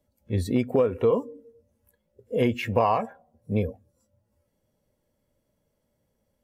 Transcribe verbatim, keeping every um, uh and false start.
is equal to h bar nu.